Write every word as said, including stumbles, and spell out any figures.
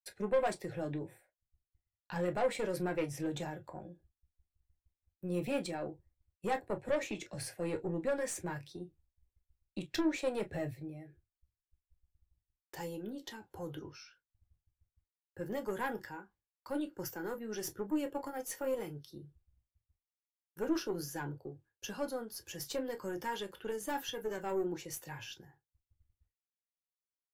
spróbować tych lodów, ale bał się rozmawiać z lodziarką. Nie wiedział, jak poprosić o swoje ulubione smaki i czuł się niepewnie. Tajemnicza podróż. Pewnego ranka konik postanowił, że spróbuje pokonać swoje lęki. Wyruszył z zamku, przechodząc przez ciemne korytarze, które zawsze wydawały mu się straszne.